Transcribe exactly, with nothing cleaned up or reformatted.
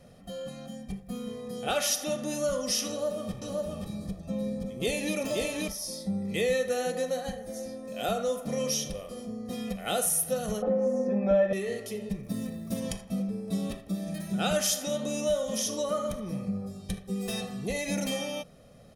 А что было, ушло, не вернуть, не догнать. Оно в прошлом осталось навеки. А что было, ушло, не вернуть.